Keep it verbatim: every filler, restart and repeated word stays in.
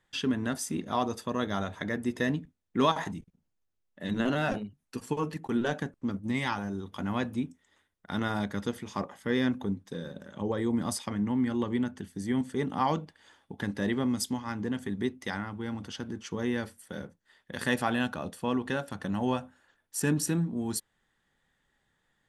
من نفسي اقعد اتفرج على الحاجات دي تاني لوحدي. ان انا مم. طفولتي كلها كانت مبنية على القنوات دي. انا كطفل حرفيا كنت آه، هو يومي اصحى من النوم يلا بينا التلفزيون فين اقعد. وكان تقريبا مسموح عندنا في البيت، يعني انا ابويا متشدد شوية، في خايف علينا كاطفال وكده، فكان هو سمسم